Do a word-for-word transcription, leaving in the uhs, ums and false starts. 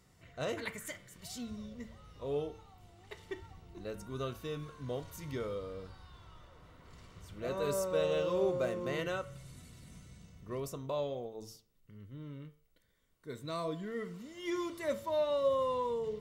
Hein? Like a sex machine! Oh! Let's go dans le film, mon petit gars. Si vous voulez être oh. un super-héros, ben man up! Grow some balls! Mm-hmm. Cause now you're beautiful!